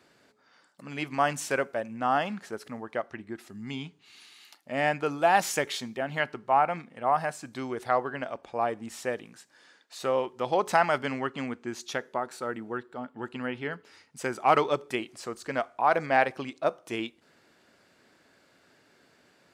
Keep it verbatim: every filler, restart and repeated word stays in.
I'm going to leave mine set up at nine because that's going to work out pretty good for me. And the last section down here at the bottom, it all has to do with how we're going to apply these settings. So the whole time I've been working with this checkbox already work on, working right here. It says auto update. So it's going to automatically update